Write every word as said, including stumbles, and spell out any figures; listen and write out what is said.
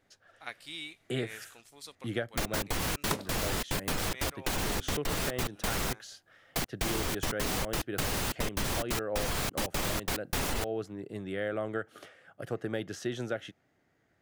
Aquí if es confuso you get momentum from the side exchange, I think there was a subtle change in tactics to deal with the Australian line speed. I think it came tighter off, off the line to let the ball was in the, in the air longer. I thought they made decisions actually